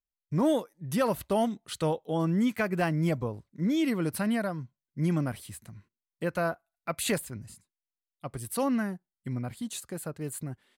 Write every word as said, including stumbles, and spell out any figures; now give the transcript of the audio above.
Ну, дело в том, что он никогда не был ни революционером, ни монархистом. Это общественность. Оппозиционная и монархическая, соответственно,